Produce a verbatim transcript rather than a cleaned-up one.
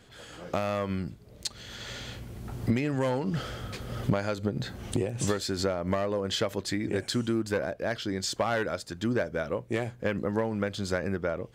Um, me and Roan, my husband, yes, versus uh, Marlo and Shuffle T, yes, the two dudes that actually inspired us to do that battle. Yeah, and, and Roan mentions that in the battle.